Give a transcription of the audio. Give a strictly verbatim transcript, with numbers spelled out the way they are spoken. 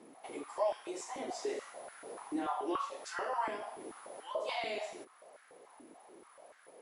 and you crawl in your handstand. Now, I want you to turn around, walk your ass,